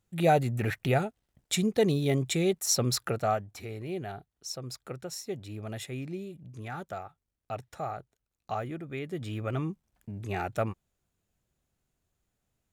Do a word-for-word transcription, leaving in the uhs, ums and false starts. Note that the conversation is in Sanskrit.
आरोग्यादिदृष्ट्या चिन्तनीयञ्चेत् संस्कृताध्ययनेन संस्कृतस्य जीवनशैली ज्ञाता अर्थात् आयुर्वेदजीवनं ज्ञातम्